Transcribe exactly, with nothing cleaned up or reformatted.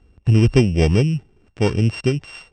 And with a woman, for instance,